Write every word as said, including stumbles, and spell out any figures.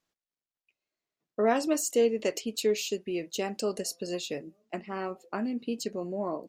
Erasmus stated that teachers should be of gentle disposition and have unimpeachable morals.